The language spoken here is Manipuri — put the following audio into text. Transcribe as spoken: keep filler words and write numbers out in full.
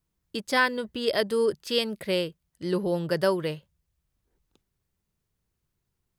ꯏꯆꯥꯅꯨꯄꯤ ꯑꯗꯨ ꯆꯦꯟꯈ꯭ꯔꯦ, ꯂꯨꯍꯣꯡꯒꯗꯧꯔꯦ꯫